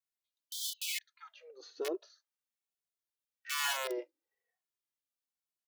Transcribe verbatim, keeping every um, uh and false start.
Isso que é o time do Santos. É,